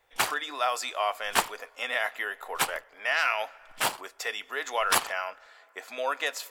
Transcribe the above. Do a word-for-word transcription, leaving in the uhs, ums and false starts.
pretty lousy offense with an inaccurate quarterback. Now, with Teddy Bridgewater in town, if Moore gets